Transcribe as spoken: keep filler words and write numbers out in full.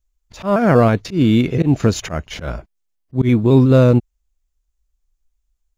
entire I T infrastructure. We will learn